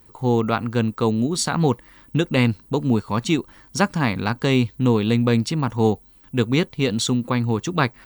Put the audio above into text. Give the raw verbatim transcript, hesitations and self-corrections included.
hồ đoạn gần cầu Ngũ xã một, nước đen, bốc mùi khó chịu, rác thải lá cây nổi lênh bênh trên mặt hồ. Được biết, hiện xung quanh hồ Trúc Bạch